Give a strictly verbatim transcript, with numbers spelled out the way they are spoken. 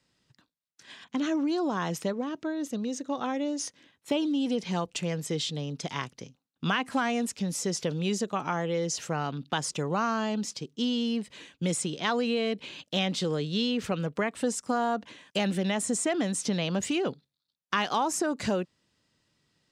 And I realized that rappers and musical artists, they needed help transitioning to acting. My clients consist of musical artists from Busta Rhymes to Eve, Missy Elliott, Angela Yee from The Breakfast Club, and Vanessa Simmons, to name a few. I also coach